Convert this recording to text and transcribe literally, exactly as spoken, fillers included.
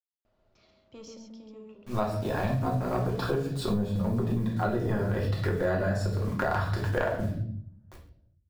Was die Einwanderer betrifft, so müssen unbedingt alle ihre Rechte gewährleistet und geachtet werden.